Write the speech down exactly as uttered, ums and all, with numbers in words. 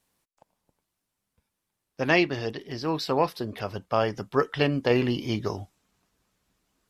The neighborhood is also often covered by the "Brooklyn Daily Eagle".